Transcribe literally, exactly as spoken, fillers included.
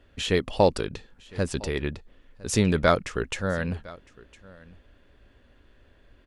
Shape halted, hesitated, seemed about to return.